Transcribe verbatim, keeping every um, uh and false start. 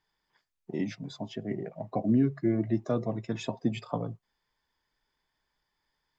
et je me sentirais encore mieux que l'état dans lequel je sortais du travail.